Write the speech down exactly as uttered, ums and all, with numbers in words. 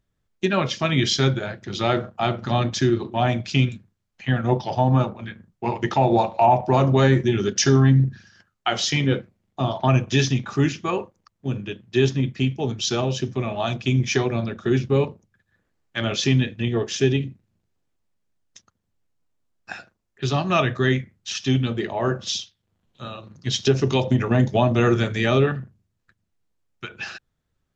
You know, it's funny you said that because I've I've gone to the Lion King here in Oklahoma when it what they call what off Broadway, you know, the touring. I've seen it uh, on a Disney cruise boat when the Disney people themselves who put on Lion King showed on their cruise boat, and I've seen it in New York City. Because I'm not a great student of the arts, um, it's difficult for me to rank one better than the other. But